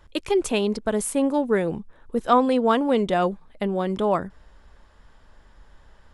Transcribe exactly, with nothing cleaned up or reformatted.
It contained but a single room, with only one window and one door.